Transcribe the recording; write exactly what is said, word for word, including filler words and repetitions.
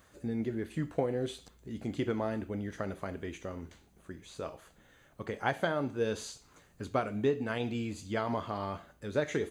and then give you a few pointers that you can keep in mind when you're trying to find a bass drum for yourself. Okay, I found this. It's about a mid nineties Yamaha. It was actually a